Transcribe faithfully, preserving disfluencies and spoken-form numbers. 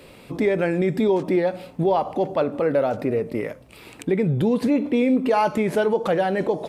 होती है, रणनीति होती है, वो आपको पल पल डराती रहती है। लेकिन दूसरी टीम क्या थी सर, वो खजाने को